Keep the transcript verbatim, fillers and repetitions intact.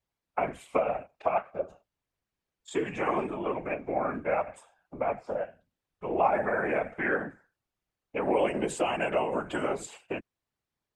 I've uh, talked to Sue Jones a little bit more in depth about the, the library up here. They're willing to sign it over to us.